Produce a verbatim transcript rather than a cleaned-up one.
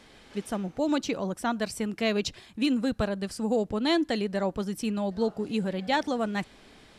Від «Самопомочі» Олександр Сінкевич. Він випередив свого опонента, лідера опозиційного блоку Ігоря Дятлова, на